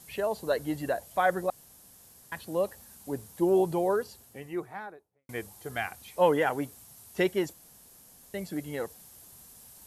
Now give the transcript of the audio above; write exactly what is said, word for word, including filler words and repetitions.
shell, so that gives you that fiberglass look with dual doors. And you had it painted to match. Oh yeah, we take his thing so we can get a